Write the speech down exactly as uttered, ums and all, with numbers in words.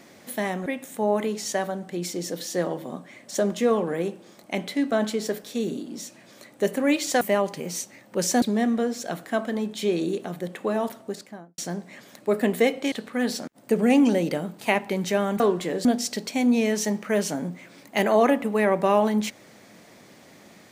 The family had forty-seven pieces of silver, some jewelry, and two bunches of keys. The three Veltis were some members of Company G of the twelfth Wisconsin, were convicted to prison. The ringleader, Captain John Folgers, sentenced to ten years in prison and ordered to wear a ball and chain.